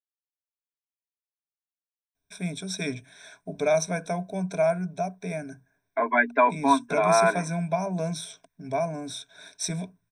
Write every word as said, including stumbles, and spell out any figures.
Frente, ou seja, o braço vai estar ao contrário da perna. Ela vai estar ao Isso, para você contrário. fazer um balanço, um balanço. Se vo